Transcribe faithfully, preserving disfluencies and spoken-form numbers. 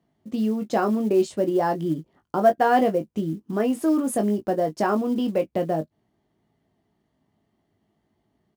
ಪಾರ್ವತಿಯು ಚಾಮುಂಡೇಶ್ವರಿಯಾಗಿ ಅವತಾರವೆತ್ತಿ ಮೈಸೂರು ಸಮೀಪದ ಚಾಮುಂಡಿ ಬೆಟ್ಟದ